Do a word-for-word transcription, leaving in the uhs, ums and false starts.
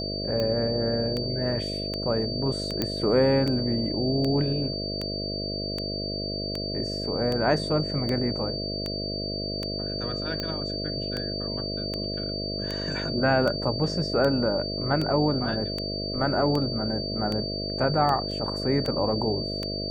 آه ماشي. طيب بص، السؤال بيقول، السؤال عايز سؤال في مجال ايه؟ طيب طب اسالك انا وشكلك مش لاقي فعمال تقول كلام. لا لا طب بص السؤال ده، من اول من عادي. من اول من من ابتدع شخصية الأراجوز؟